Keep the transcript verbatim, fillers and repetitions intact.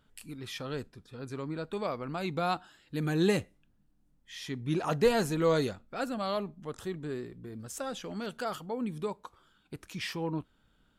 לשרת, לשרת זה לא מילה טובה, אבל מה היא באה למלא, שבלעדיה זה לא היה. ואז המהר"ל מתחיל במסע שאומר כך, בואו נבדוק את כישרונות.